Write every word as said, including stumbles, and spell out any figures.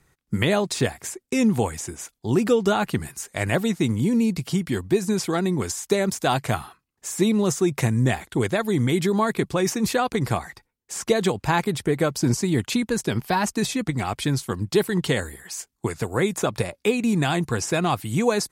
Mail checks, invoices, legal documents, and everything you need to keep your business running with Stamps dot com. Seamlessly connect with every major marketplace and shopping cart. Schedule package pickups and see your cheapest and fastest shipping options from different carriers. With rates up to eighty-nine percent off U S